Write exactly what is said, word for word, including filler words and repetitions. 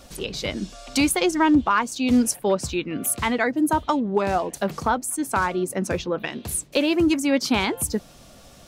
Association. DUSA is run by students for students, and it opens up a world of clubs, societies and social events. It even gives you a chance to